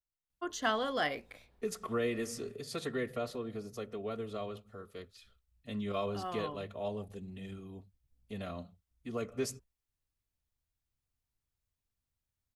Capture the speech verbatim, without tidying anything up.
Coachella like? It's great. It's it's such a great festival because it's like the weather's always perfect and you always get Oh, like all of the new, you know, you like this